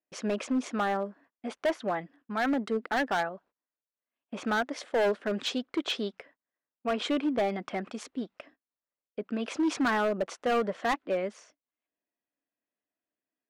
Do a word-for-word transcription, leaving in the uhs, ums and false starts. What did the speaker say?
This makes me smile, as does one, Marmaduke Argyle. His mouth is full from cheek to cheek, why should he then attempt to speak? It makes me smile, but still the fact is,